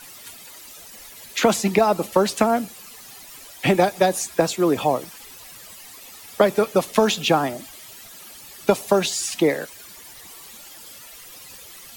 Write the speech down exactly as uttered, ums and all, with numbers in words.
Trusting God the first time, and that, that's that's really hard. Right? The, the first giant, the first scare.